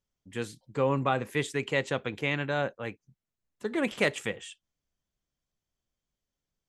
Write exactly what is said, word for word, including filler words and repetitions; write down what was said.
just going by the fish they catch up in Canada, like they're going to catch fish.